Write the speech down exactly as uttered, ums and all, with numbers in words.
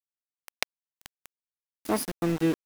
Ça, c'est comme de